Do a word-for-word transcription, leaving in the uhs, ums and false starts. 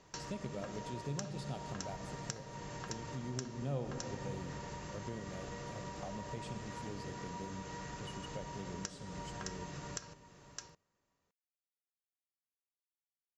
think about, which is they might just not come back for care. You would know that they are doing that. They have a problem. A patient who feels like they've been disrespected or misunderstood